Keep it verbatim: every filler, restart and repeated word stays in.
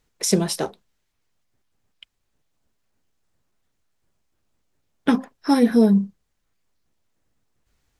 しました。あ、はいはい。